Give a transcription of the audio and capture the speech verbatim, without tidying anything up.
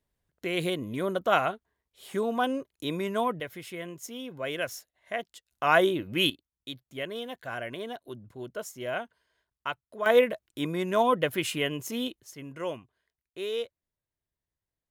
तेः न्यूनता human immunodeficiency virus H I वि इत्यनेन कारणेन उद्भूतस्य अक्वैर्ड् इम्युनोडेफिशियेन्सी सिण्ड्रोम् ए